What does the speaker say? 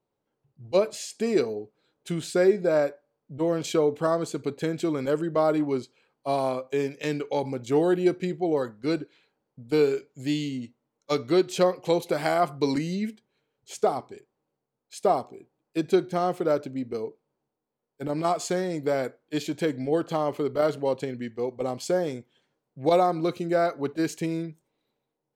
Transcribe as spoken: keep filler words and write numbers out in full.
But still, to say that Doran showed promise and potential and everybody was, uh, and, and a majority of people or a good, the, the, a good chunk, close to half believed, stop it. Stop it. It took time for that to be built. And I'm not saying that it should take more time for the basketball team to be built, but I'm saying what I'm looking at with this team,